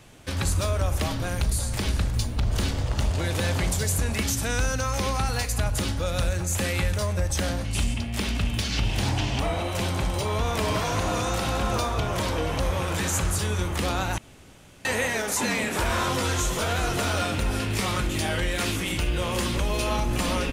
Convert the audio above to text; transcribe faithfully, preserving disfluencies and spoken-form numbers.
Just load off our backs. With every twist and each turn, oh, our legs start to burn, staying on their tracks. Oh, oh, oh, oh, listen to the choir. I'm saying, how much further? Can't carry our feet no more.